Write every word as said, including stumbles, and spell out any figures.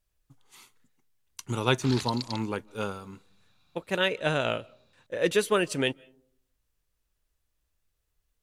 But I'd like to move on on like. Um... Well, can I? Uh, I just wanted to mention.